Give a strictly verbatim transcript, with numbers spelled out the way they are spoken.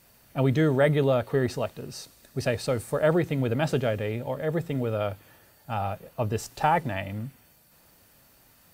And we do regular query selectors. We say, so for everything with a message I D or everything with a uh, of this tag name,